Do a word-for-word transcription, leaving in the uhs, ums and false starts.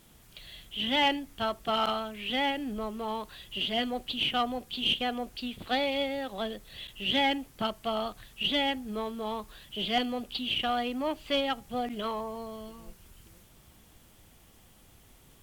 J'aime papa, j'aime maman, j'aime mon petit chat, mon petit chien, mon petit frère. J'aime papa, j'aime maman, j'aime mon petit chat et mon cerf-volant.